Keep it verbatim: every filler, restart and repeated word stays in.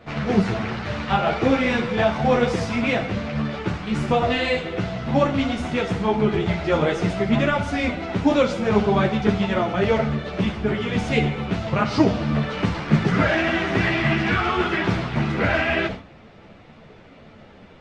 Музыка. Оратория для хора «Сирен». Исполняет хор Министерства внутренних дел Российской Федерации, художественный руководитель генерал-майор Виктор Елисеев. Прошу.